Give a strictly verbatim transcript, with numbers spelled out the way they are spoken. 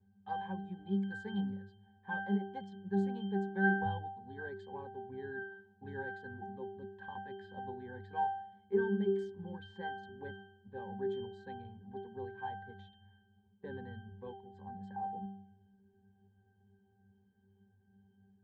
of how unique the singing is. How and it fits. The singing fits very well with the lyrics. A lot of the weird lyrics and the, the topics of the lyrics. It all it all makes more sense with the original singing, with the really high pitched, feminine vocals on this album.